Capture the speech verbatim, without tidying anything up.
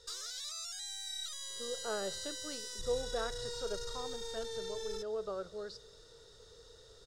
who uh, simply go back to sort of common sense and what we know about horse